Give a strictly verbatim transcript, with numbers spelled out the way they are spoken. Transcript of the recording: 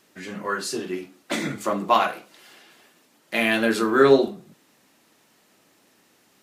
or acidity from the body. And there's a real